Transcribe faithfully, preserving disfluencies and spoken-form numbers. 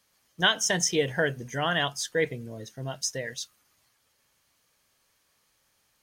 Not since he had heard the drawn-out scraping noise from upstairs.